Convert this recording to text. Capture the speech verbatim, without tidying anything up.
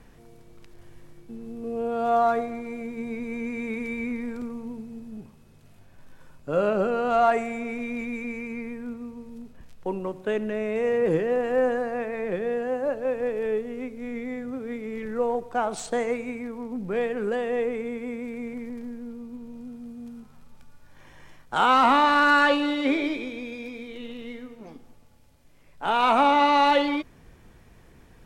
Por no tener lo que hace Belén. Ay, ay.